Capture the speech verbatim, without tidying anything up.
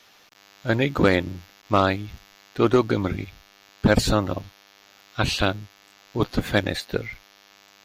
Yn ei gwên, mae "Dod o Gymru" personol allan wrth y ffenestr.